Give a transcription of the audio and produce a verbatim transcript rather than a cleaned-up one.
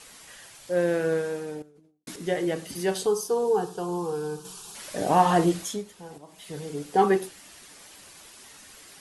Euh, Il y, a, il y a plusieurs chansons. Attends. Euh, ah, les titres. Oh, purée, les... Non, mais